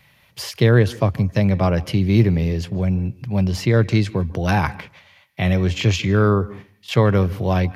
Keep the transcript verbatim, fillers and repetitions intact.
scariest fucking thing about a T V to me is when when the C R Ts were black and it was just your sort of like